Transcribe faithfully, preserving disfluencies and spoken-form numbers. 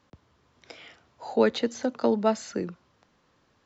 хочется колбасы